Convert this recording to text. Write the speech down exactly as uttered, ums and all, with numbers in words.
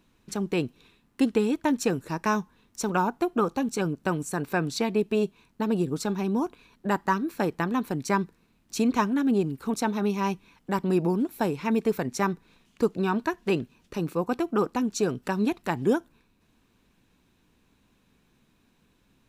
trong tỉnh, kinh tế tăng trưởng khá cao, trong đó tốc độ tăng trưởng tổng sản phẩm giê đê pê năm hai nghìn không trăm hai mươi mốt đạt tám phẩy tám mươi lăm phần trăm, chín tháng năm hai nghìn không trăm hai mươi hai đạt mười bốn phẩy hai mươi tư phần trăm, thuộc nhóm các tỉnh, thành phố có tốc độ tăng trưởng cao nhất cả nước.